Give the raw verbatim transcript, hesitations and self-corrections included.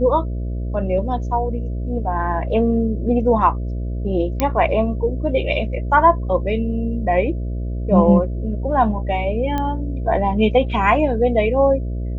nữa. Còn nếu mà sau đi khi mà em đi du học thì chắc là em cũng quyết định là em sẽ start up ở bên đấy, kiểu ừ. cũng là một cái uh, gọi là nghề tay trái ở bên đấy thôi.